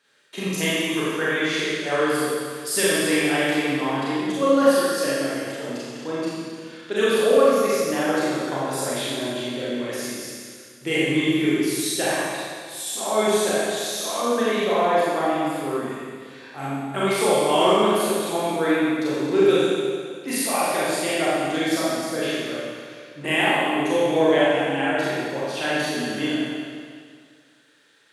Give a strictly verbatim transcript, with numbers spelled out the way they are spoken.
contending for premiership eras of seventeen, eighteen, nineteen, and to a lesser extent maybe twenty twenty. But there was always this narrative of conversation around G W S's. Their midfield is stacked, so stacked, so many guys running through there. Um, and we saw moments that Tom Green would deliver that this guy's going to stand up and do something special. But now, and we'll talk more about that narrative of what's changed in a minute,